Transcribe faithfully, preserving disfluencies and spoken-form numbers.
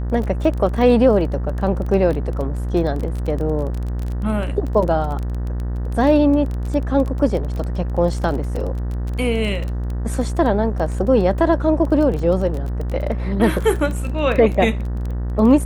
なんか結構タイ料理とか韓国料理とかも好きなんですけど、はい。いっこが在日韓国人の人と結婚したんですよ。ええそしたらなんかすごいやたら韓国料理上手になっててすごい。なんかお店